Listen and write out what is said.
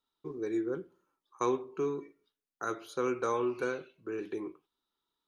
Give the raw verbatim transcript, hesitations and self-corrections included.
very well how to upside down the building.